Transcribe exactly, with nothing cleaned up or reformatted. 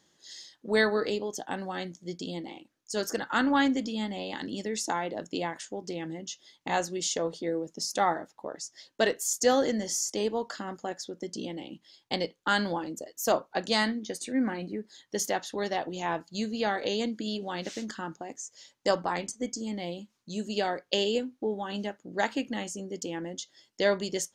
where we're able to unwind the D N A. So it's going to unwind the D N A on either side of the actual damage, as we show here with the star, of course. But it's still in this stable complex with the D N A, and it unwinds it. So again, just to remind you, the steps were that we have U V R A and B wind up in complex. They'll bind to the D N A. U V R A will wind up recognizing the damage. There will be this